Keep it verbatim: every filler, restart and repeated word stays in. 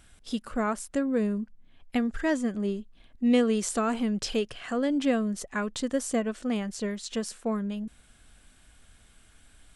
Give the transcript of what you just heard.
He crossed the room, and presently Milly saw him take Helen Jones out to the set of lancers just forming.